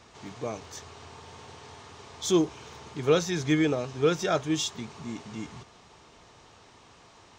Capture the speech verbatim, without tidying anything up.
be banked. So the velocity is given us, the velocity at which the, the, the